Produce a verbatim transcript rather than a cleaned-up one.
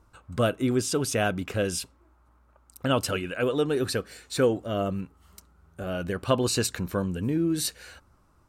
But it was so sad because, and I'll tell you that. Let me, so, so um, uh, their publicist confirmed the news.